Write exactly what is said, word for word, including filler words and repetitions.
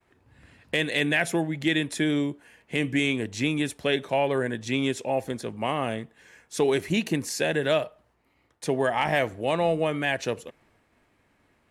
And and that's where we get into him being a genius play caller and a genius offensive mind. So if he can set it up to where I have one-on-one matchups